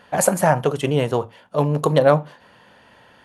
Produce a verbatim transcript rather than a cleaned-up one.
Đã sẵn sàng cho cái chuyến đi này rồi, ông công nhận không?